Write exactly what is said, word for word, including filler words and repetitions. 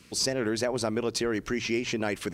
Senators, that was on Military Appreciation Night for